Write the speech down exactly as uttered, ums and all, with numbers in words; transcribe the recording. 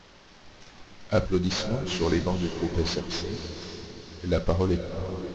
Applaudissements sur les bancs du groupe S R C. La parole est